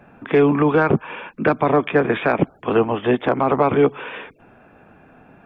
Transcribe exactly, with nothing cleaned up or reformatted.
que é un lugar da parroquia de Sar, podemos de chamar barrio,